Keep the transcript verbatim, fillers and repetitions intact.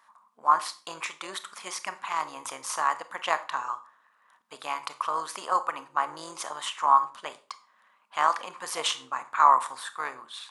once introduced with his companions inside the projectile, began to close the opening by means of a strong plate, held in position by powerful screws.